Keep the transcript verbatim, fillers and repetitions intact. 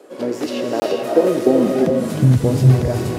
Não existe nada tão bom que possa ficar